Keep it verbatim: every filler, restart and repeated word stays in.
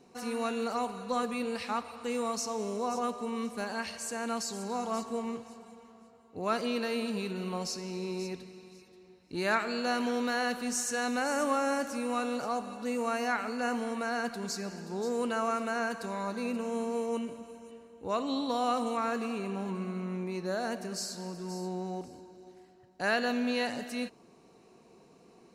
والأرض بالحق وصوركم فأحسن صوركم وإليه المصير يعلم ما في السماوات والأرض ويعلم ما تسرون وما تعلنون والله عليم بذات الصدور ألم يأتكم